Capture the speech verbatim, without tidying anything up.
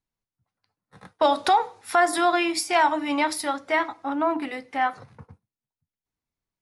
Pourtant, Faso réussit à revenir sur Terre en Angleterre.